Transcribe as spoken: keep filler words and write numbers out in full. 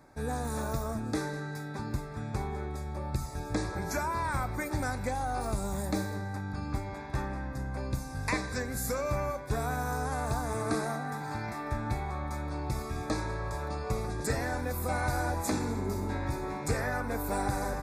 Loud, dropping my guard, acting so proud. Damn if I do, damn if I